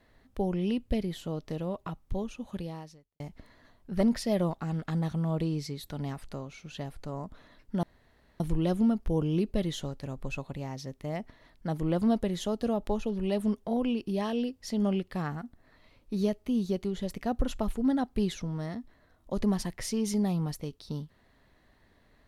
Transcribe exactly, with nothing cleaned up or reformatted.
πολύ περισσότερο από όσο χρειάζεται. Δεν ξέρω αν αναγνωρίζεις τον εαυτό σου σε αυτό. Να δουλεύουμε πολύ περισσότερο από όσο χρειάζεται. Να δουλεύουμε περισσότερο από όσο δουλεύουν όλοι οι άλλοι συνολικά. Γιατί, γιατί ουσιαστικά προσπαθούμε να πείσουμε ότι μας αξίζει να είμαστε εκεί.